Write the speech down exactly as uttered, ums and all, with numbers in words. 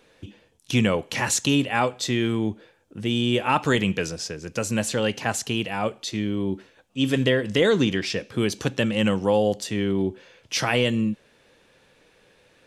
you know, cascade out to the operating businesses. It doesn't necessarily cascade out to even their their leadership, who has put them in a role to try and